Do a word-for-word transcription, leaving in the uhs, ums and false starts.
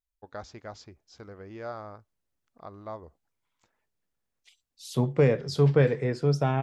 o casi casi, se le veía al lado. Súper, súper, eso está